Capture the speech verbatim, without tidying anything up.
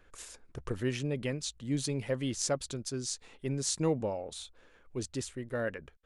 The provision against using heavy substances in the snowballs was disregarded.